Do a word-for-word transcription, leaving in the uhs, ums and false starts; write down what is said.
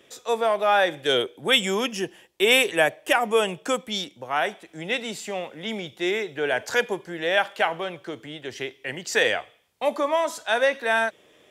Overdrive de Wayuge et la Carbon Copy Bright, une édition limitée de la très populaire Carbon Copy de chez M X R. On commence avec la